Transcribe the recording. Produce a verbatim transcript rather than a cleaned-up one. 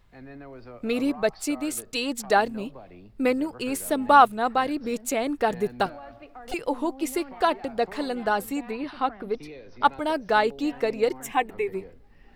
ਮੇਰੀ ਬੱਚੇ ਦੇ ਸਟੇਜ ਡਰ ਨੇ ਮੈਨੂੰ ਇਸ ਸੰਭਾਵਨਾ ਬਾਰੇ ਬੇਚੈਨ ਕਰ ਦਿੱਤਾ ਕੀ ਉਹ ਕਿਸੇ ਘੱਟ ਦਖਲਅੰਦਾਜ਼ੀ ਦੇ ਹੱਕ ਵਿੱਚ ਆਪਣਾ ਗਾਇਕੀ ਕਰੀਅਰ ਛੱਡ ਦੇਵੇ।